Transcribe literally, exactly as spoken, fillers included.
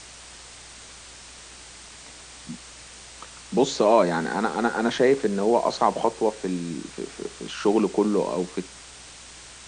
بص اه يعني انا انا انا شايف ان هو اصعب خطوه في ال- في في- في الشغل كله او في